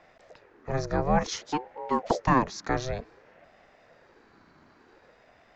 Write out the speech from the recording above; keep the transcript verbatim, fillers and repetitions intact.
Разговорчики, Дубстар, скажи.